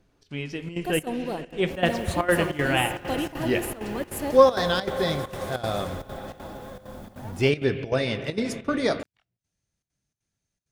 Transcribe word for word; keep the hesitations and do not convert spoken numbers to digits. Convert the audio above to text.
Means it means like if that's part of your act. Yeah. Well, and I think um, David Blaine, and he's pretty up.